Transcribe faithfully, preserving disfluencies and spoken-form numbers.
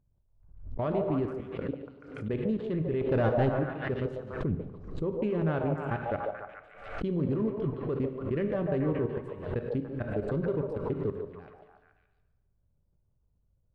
Polybius magnesium கிரேக்கரான மற்றும் சோபியானாவின் ஆக்ரா கிமு இருநூற்று முப்பதில் இரண்டாம் டயோடோபை பற்றி தனது சொந்த வம்சத்தை தொடர்ந்தார்.